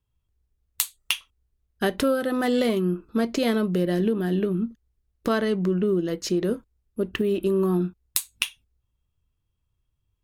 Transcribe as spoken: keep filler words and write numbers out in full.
Ature maleng ma tyene obedo alum alum pote blue lacedo otwi i ngom.